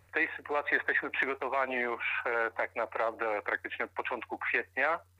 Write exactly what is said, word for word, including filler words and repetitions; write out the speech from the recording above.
W tej sytuacji jesteśmy przygotowani już tak naprawdę praktycznie od początku kwietnia.